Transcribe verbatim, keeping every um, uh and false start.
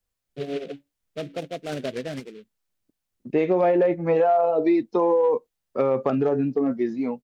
तो कब कब का प्लान कर रहे थे आने के लिए? देखो भाई, लाइक मेरा अभी तो पंद्रह दिन तो मैं बिजी हूँ।